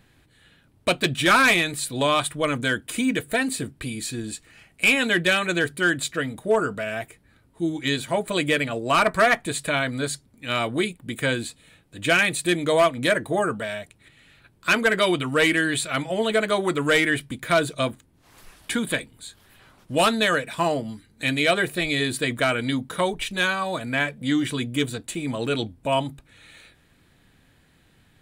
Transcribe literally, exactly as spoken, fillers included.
But the Giants lost one of their key defensive pieces, and they're down to their third-string quarterback, who is hopefully getting a lot of practice time this uh, week because the Giants didn't go out and get a quarterback. I'm going to go with the Raiders. I'm only going to go with the Raiders because of two things. One, they're at home, and the other thing is they've got a new coach now, and that usually gives a team a little bump.